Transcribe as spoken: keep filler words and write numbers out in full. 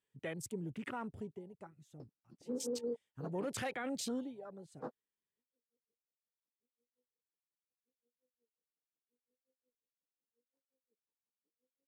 danske Melodi Grand Prix denne gang som artist. Han har vundet tre gange tidligere med sang.